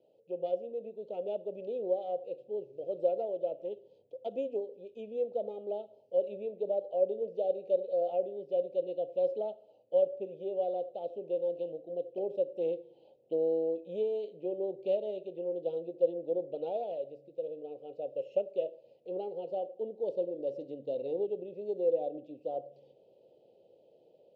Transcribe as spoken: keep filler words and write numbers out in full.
जो बाजी में भी कोई कामयाब कभी नहीं हुआ, आप एक्सपोज बहुत ज़्यादा हो जाते हैं। तो अभी जो ये ईवीएम का मामला और ईवीएम के बाद ऑर्डिनेंस जारी कर ऑर्डिनेंस जारी करने का फैसला और फिर ये वाला तासुर देना कि हम हुकूमत तोड़ सकते हैं, तो ये जो लोग कह रहे हैं कि जिन्होंने जहांगीर तरीन ग्रुप बनाया है, जिसकी तरफ इमरान खान साहब का शक है, इमरान खान साहब उनको असल में मैसेजिंग कर रहे हैं। वो जो ब्रीफिंगें दे रहे हैं आर्मी चीफ साहब,